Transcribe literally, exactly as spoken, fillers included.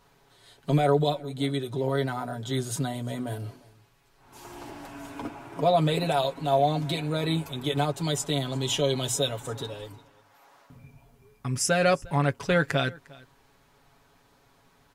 No matter what, we give you the glory and honor. In Jesus' name, amen. Well, I made it out. Now while I'm getting ready and getting out to my stand, let me show you my setup for today. I'm set up on a clear cut